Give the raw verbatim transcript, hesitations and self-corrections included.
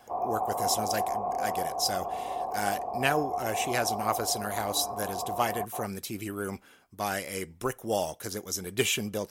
work with this. And I was like, I get it. So uh, now uh, she has an office in her house that is divided from the T V room by a brick wall because it was an addition built